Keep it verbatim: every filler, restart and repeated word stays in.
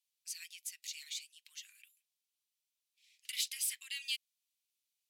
Vsádět se při hašení požáru. Držte se ode mě!